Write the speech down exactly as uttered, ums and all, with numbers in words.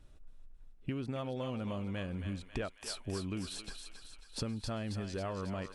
He was not alone among men whose depths were loosed. Sometime his hour might